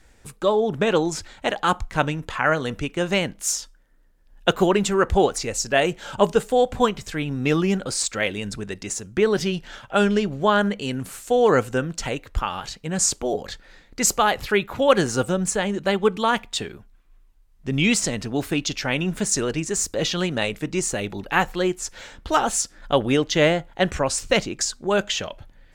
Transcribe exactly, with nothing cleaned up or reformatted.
gold medals at upcoming Paralympic events. According to reports yesterday, of the four point three million Australians with a disability, only one in four of them take part in a sport, despite three quarters of them saying that they would like to. The new centre will feature training facilities especially made for disabled athletes, plus a wheelchair and prosthetics workshop.